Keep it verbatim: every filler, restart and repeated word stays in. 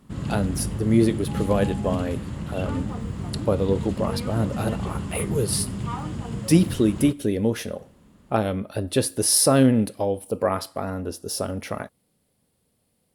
and the music was provided by um, by the local brass band, and I, it was deeply, deeply emotional. Um, and just the sound of the brass band as the soundtrack